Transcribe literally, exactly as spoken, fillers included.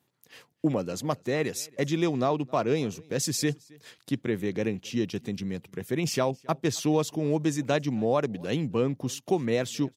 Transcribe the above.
Uma das matérias é de Leonaldo Paranhos, do P S C, que prevê garantia de atendimento preferencial a pessoas com obesidade mórbida em bancos, comércio